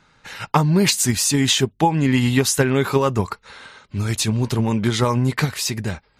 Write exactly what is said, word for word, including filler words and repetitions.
а мышцы все еще помнили ее стальной холодок. Но этим утром он бежал не как всегда.